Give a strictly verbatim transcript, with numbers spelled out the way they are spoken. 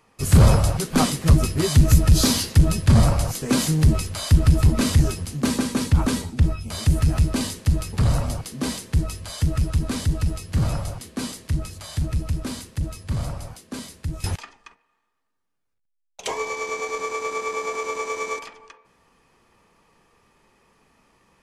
Hip-hop becomes a business. Stay tuned. It's gonna be good.